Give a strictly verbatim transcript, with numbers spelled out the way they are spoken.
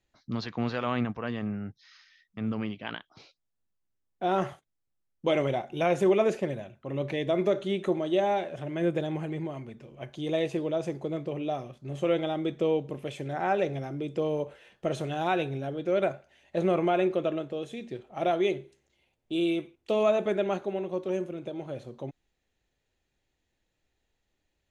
No sé cómo sea la vaina por allá en, en Dominicana. Ah, bueno, mira, la desigualdad es general, por lo que tanto aquí como allá realmente tenemos el mismo ámbito. Aquí la desigualdad se encuentra en todos lados, no solo en el ámbito profesional, en el ámbito personal, en el ámbito, ¿verdad? Es normal encontrarlo en todos sitios. Ahora bien, y todo va a depender más cómo nosotros enfrentemos eso,